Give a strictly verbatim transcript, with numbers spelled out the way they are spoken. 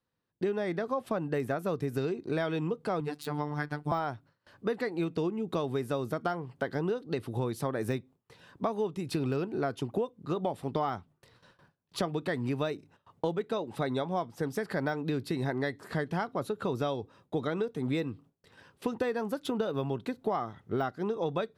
Điều này đã góp phần đẩy giá dầu thế giới leo lên mức cao nhất trong vòng hai tháng qua, bên cạnh yếu tố nhu cầu về dầu gia tăng tại các nước để phục hồi sau đại dịch, bao gồm thị trường lớn là Trung Quốc gỡ bỏ phong tỏa. Trong bối cảnh như vậy, OPEC cộng phải nhóm họp xem xét khả năng điều chỉnh hạn ngạch khai thác và xuất khẩu dầu của các nước thành viên. Phương Tây đang rất trông đợi vào một kết quả là các nước OPEC